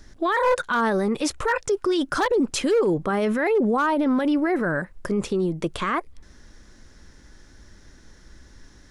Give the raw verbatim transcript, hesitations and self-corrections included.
Wild Island is practically cut in two by a very wide and muddy river, continued the cat.